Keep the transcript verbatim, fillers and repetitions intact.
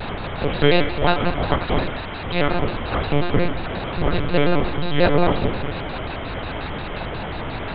Posee cuatro cuartos, hierro, azufre, molibdeno y hierro azufre.